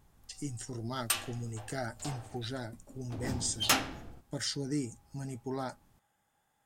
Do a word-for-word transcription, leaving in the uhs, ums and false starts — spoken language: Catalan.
informar, comunicar, imposar, convèncer, persuadir, manipular.